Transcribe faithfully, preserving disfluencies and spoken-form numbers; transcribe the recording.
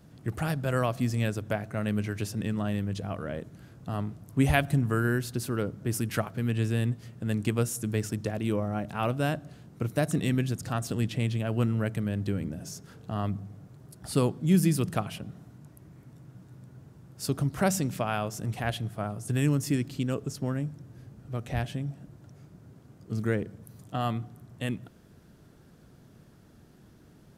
you're probably better off using it as a background image or just an inline image outright. Um, we have converters to sort of basically drop images in and then give us the basically data U R I out of that. But if that's an image that's constantly changing, I wouldn't recommend doing this. Um, so use these with caution. So compressing files and caching files. Did anyone see the keynote this morning about caching? It was great. Um, and